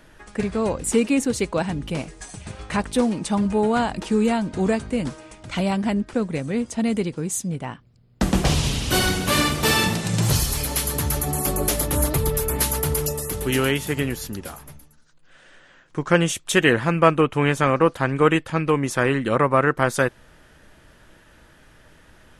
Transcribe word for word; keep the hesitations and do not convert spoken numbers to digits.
그리고 세계 소식과 함께 각종 정보와 교양, 오락 등 다양한 프로그램을 전해드리고 있습니다. 브이오에이 세계뉴스입니다. 북한이 십칠 일 한반도 동해상으로 단거리 탄도미사일 여러 발을 발사했